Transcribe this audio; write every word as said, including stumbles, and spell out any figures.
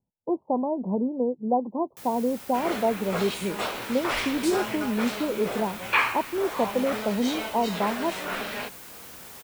उस समय घड़ी में लगभग साढ़े चार बज रहे थे। मैं सीढ़ियों से नीचे उतरा, अपनी चप्पलें पहनी और बाहर